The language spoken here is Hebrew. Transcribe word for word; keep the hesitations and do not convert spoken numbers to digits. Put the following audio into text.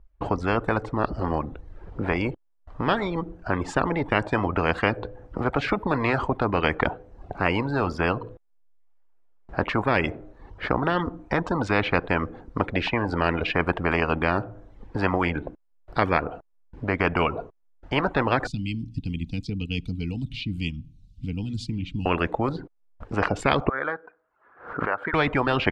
חוזרת על עצמה המון, והיא, מה אם אני שם מדיטציה מודרכת ופשוט מניח אותה ברקע? האם זה עוזר? התשובה היא, שאומנם עצם זה שאתם מקדישים זמן לשבת ולהירגע, זה מועיל. אבל, בגדול, אם אתם רק שמים את המדיטציה ברקע ולא מקשיבים ולא מנסים לשמור על ריכוז, זה חסר תועלת, ואפילו הייתי אומר ש...